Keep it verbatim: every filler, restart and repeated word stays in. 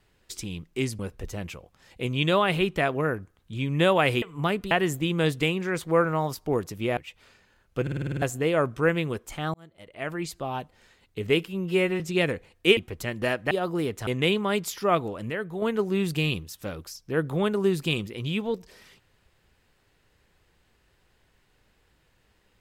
team is with potential. And you know I hate that word. You know I hate it. Might be that is the most dangerous word in all of sports if you average. But as they are brimming with talent at every spot, if they can get it together, it pretend that that's ugly at times, and they might struggle, and they're going to lose games, folks. They're going to lose games, and you will.